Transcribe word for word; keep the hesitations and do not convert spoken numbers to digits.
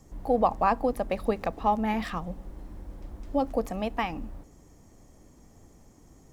กูบอกว่ากูจะไปคุยกับพ่อแม่เขาว่ากูจะไม่แต่ง